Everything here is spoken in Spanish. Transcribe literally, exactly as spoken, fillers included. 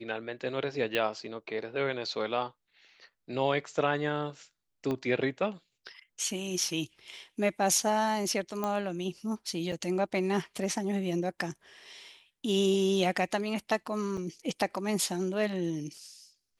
finalmente no eres de allá, sino que eres de Venezuela, ¿no extrañas tu tierrita? Sí, sí, me pasa en cierto modo lo mismo. Sí, yo tengo apenas tres años viviendo acá y acá también está, com- está comenzando